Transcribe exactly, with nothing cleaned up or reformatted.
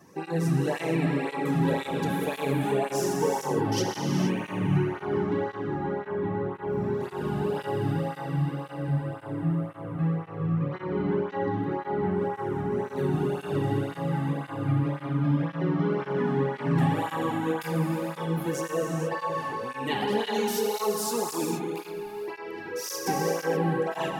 This lane, lane to fame, yes, now we can visit, not at least once a week, staring back